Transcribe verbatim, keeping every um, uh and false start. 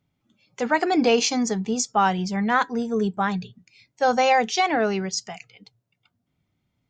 The recommendations of these bodies are not legally binding, though they are generally respected.